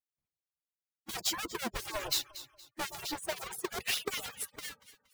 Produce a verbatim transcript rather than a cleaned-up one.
Почему ты это делаешь? Ты же сама совершенство.